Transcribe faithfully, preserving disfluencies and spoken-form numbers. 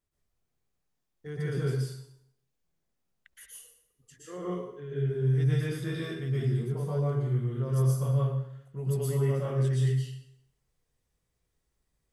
Evet, evet. Çıkıyor, e, hedefleri belirliyor falan gibi böyle biraz daha kurumsala hitap edecek